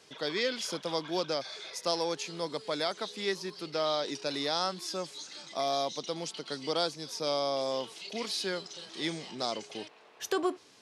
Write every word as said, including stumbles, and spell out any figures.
Буковель с этого года стало очень много поляков ездить туда, итальянцев, потому что как бы разница в курсе им на руку. Чтобы